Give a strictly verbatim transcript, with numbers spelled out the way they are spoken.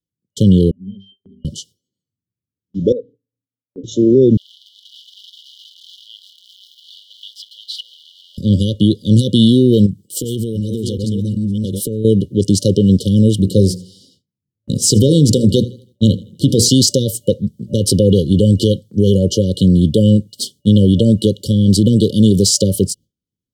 Can you? You bet. Sure would. I'm happy. I'm happy you and Flavor and others are coming like forward with these type of encounters because you know, civilians don't get. You know, people see stuff, but that's about it. You don't get radar tracking. You don't. You know, you don't get comms. You don't get any of this stuff. It's